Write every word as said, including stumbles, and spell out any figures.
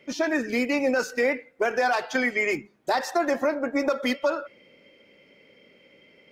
Opposition is leading in a state where they are actually leading. That's the difference between the people